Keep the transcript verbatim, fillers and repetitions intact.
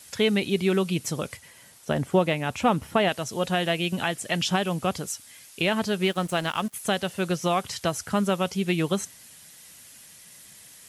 extreme Ideologie zurück. Sein Vorgänger Trump feiert das Urteil dagegen als Entscheidung Gottes. Er hatte während seiner Amtszeit dafür gesorgt, dass konservative Juristen